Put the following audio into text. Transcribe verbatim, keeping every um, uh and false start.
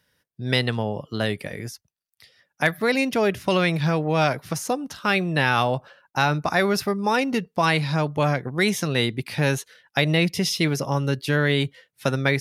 minimal logos. I've really enjoyed following her work for some time now, um, but I was reminded by her work recently because I noticed she was on the jury for the most